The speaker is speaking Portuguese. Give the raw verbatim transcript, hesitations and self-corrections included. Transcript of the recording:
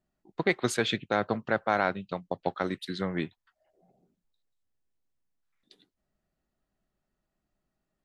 Por que que você acha que tá tão preparado, então, para o apocalipse zumbi?